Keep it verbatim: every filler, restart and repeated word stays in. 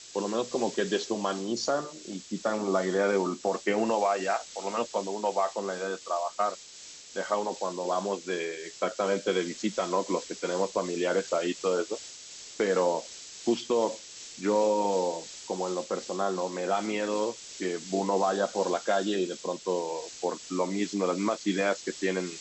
por lo menos como que deshumanizan y quitan la idea de por qué uno va allá, por lo menos cuando uno va con la idea de trabajar. Deja uno cuando vamos de exactamente de visita, ¿no? Los que tenemos familiares ahí, todo eso. Pero justo yo, como en lo personal, ¿no? Me da miedo que uno vaya por la calle y de pronto por lo mismo, las mismas ideas que tienen